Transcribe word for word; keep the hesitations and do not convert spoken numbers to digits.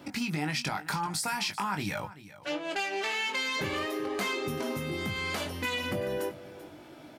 p vanish dot com slash audio.